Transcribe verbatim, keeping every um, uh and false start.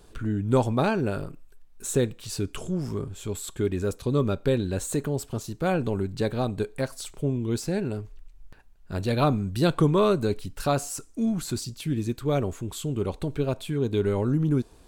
plus normale, celle qui se trouve sur ce que les astronomes appellent la séquence principale dans le diagramme de Hertzsprung-Russell, un diagramme bien commode qui trace où se situent les étoiles en fonction de leur température et de leur luminosité.